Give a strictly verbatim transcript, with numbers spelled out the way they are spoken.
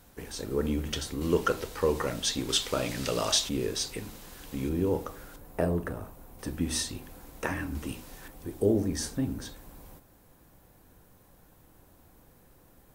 When you just look at the programs he was playing in the last years in New York, Elgar, Debussy, Dandy, all these things.